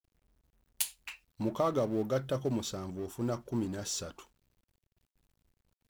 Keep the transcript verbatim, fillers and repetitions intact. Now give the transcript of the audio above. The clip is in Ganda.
mukaaga bw'ogattako musanvu ofuna kkumi na ssatu.